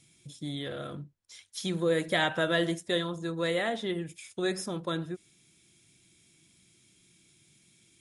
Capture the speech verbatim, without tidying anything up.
qui, euh, qui, voit, qui a pas mal d'expérience de voyage et je trouvais que son point de vue